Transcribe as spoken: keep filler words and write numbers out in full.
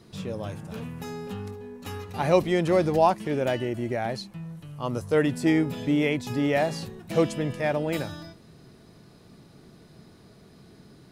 your lifetime. I hope you enjoyed the walkthrough that I gave you guys on the thirty-two B H D S Coachman Catalina.